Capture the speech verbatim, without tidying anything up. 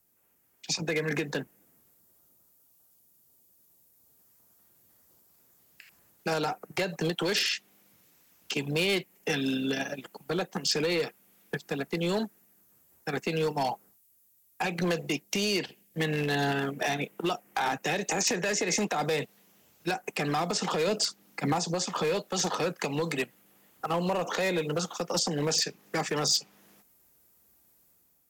المسلسل ده جميل جدا. لا لا بجد ميت وش، كميه ال- القنبله التمثيليه في ثلاثين يوم، ثلاثين يوم اه اجمد بكتير من آه، يعني لا تعرف تحس ان ده اسر ياسين تعبان. لا كان معاه باسل الخياط، كان معاه باسل الخياط، باسل الخياط كان مجرم. انا اول مره اتخيل ان باسل الخياط اصلا ممثل بيعرف يمثل.